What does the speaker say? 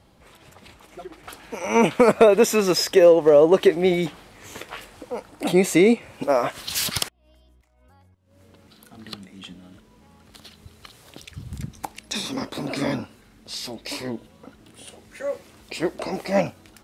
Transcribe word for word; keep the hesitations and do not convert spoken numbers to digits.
This is a skill, bro. Look at me. Can you see? Nah. I'm doing Asian on it. This is my pumpkin. So cute. So cute. Cute pumpkin.